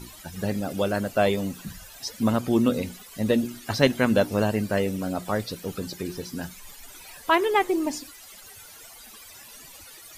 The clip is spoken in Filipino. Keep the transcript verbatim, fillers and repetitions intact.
Dahil nga wala na tayong mga puno eh. And then, aside from that, wala rin tayong mga parks at open spaces na. Paano natin mas